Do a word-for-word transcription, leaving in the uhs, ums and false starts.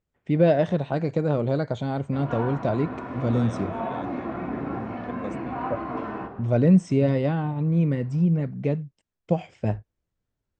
في بقى اخر حاجه كده هقولها لك عشان عارف ان انا طولت عليك، لا يا فالنسيا. عم عادي، خلصني. فالنسيا يعني مدينه بجد تحفه.